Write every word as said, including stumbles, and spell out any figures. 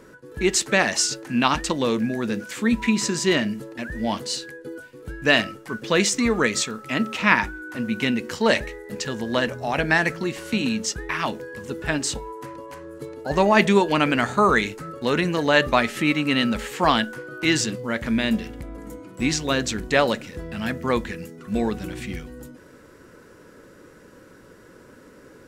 It's best not to load more than three pieces in at once. Then, replace the eraser and cap and begin to click until the lead automatically feeds out of the pencil. Although I do it when I'm in a hurry, loading the lead by feeding it in the front isn't recommended. These leads are delicate, and I've broken more than a few.